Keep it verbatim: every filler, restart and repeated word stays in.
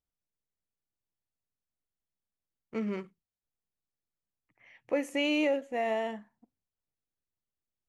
Ujú. Pues sí, o sea,